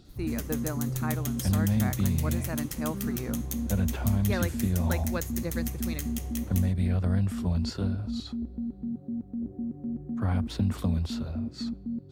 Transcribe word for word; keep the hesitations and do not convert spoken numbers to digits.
The the villain title in Star Trek, like what does that entail for you? That at times yeah, like, you feel like what's the difference between it? There may be other influences. Perhaps influences